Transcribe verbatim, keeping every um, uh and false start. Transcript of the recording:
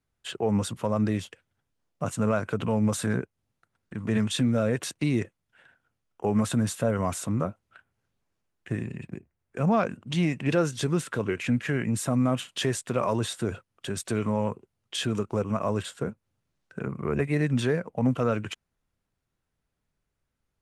olması falan değil. Aslında ben kadın olması benim için gayet iyi. Olmasını isterim aslında. Ee, Ama bir, biraz cılız kalıyor. Çünkü insanlar Chester'a alıştı. Chester'ın o çığlıklarına alıştı. Ee, Böyle gelince onun kadar